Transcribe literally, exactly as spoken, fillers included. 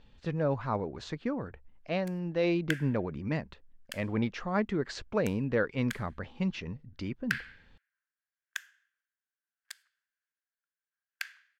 to know how it was secured, and they didn't know what he meant. And when he tried to explain, their incomprehension deepened.